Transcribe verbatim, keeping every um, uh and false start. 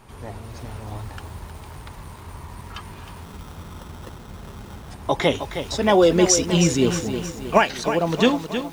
Okay, okay. So now it makes it easier for me. All right. So what I'm gonna do?